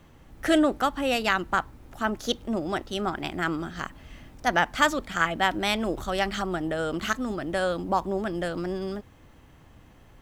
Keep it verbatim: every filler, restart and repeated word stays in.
คือหนูก็พยายามปรับความคิดหนูเหมือนที่หมอแนะนำอะค่ะแต่แบบถ้าสุดท้ายแบบแม่หนูเขายังทำเหมือนเดิมทักหนูเหมือนเดิมบอกหนูเหมือนเดิมมัน